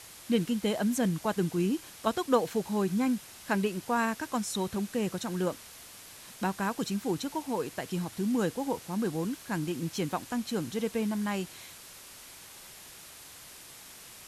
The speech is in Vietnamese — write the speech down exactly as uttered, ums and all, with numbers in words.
Nền kinh tế ấm dần qua từng quý, có tốc độ phục hồi nhanh, khẳng định qua các con số thống kê có trọng lượng. Báo cáo của Chính phủ trước Quốc hội tại kỳ họp thứ mười Quốc hội khóa mười bốn khẳng định triển vọng tăng trưởng giê đê pê năm nay